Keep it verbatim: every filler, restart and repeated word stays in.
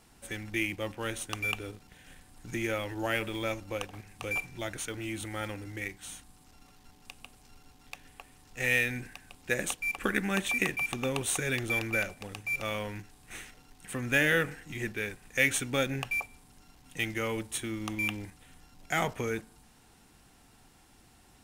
M D by pressing the the, the um, right or the left button, but like I said, I'm using mine on the mix. And that's pretty much it for those settings on that one. Um, from there, you hit the exit button and go to output,